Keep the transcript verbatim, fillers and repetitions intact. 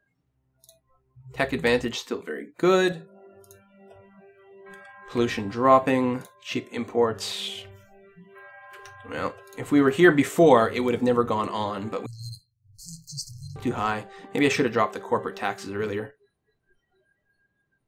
Tech advantage still very good. Pollution dropping. Cheap imports. Well, if we were here before, it would have never gone on, but we too high. Maybe I should have dropped the corporate taxes earlier.